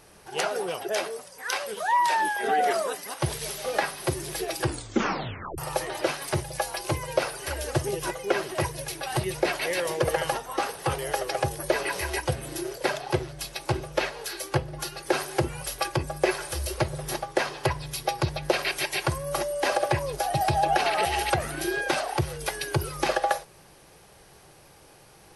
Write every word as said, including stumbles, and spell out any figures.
Yeah, we will. Here we go. He has got air all around. Got air around.